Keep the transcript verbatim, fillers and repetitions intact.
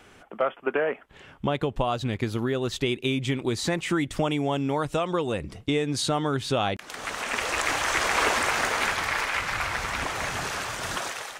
the best of the day. Michael Posnick is a real estate agent with Century twenty-one Northumberland in Summerside.